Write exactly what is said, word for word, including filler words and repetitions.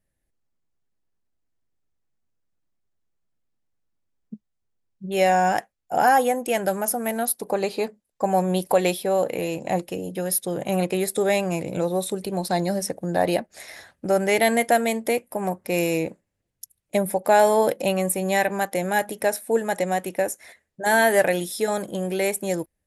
Ya, ah, ya entiendo, más o menos tu colegio es como mi colegio eh, al que yo estuve, en el que yo estuve en el- los dos últimos años de secundaria, donde era netamente como que enfocado en enseñar matemáticas, full matemáticas, nada de religión, inglés ni educación.